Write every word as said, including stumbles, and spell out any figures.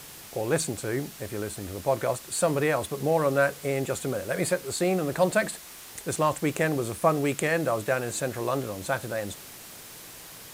or listen to, if you're listening to the podcast, somebody else. But more on that in just a minute. Let me set the scene and the context. This last weekend was a fun weekend. I was down in central London on Saturday and